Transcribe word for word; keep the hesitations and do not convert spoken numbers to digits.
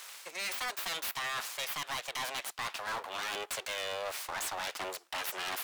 They said some stuff. They said, like, he doesn't expect Rogue One to do Force Awakens business.